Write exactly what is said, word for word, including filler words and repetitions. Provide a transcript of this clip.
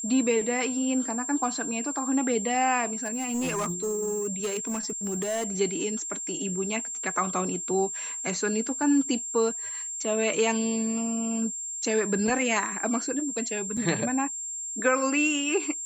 Dibedain, karena kan konsepnya itu tahunnya beda. Misalnya ini waktu Hmm. dia itu masih muda dijadiin seperti ibunya ketika tahun-tahun itu. Esun itu kan tipe cewek yang cewek bener ya, eee, maksudnya bukan cewek bener, gimana, girly.